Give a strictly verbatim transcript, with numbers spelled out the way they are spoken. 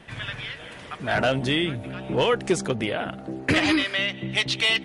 Madam जी vote किसको दिया? कहने में हिचकिच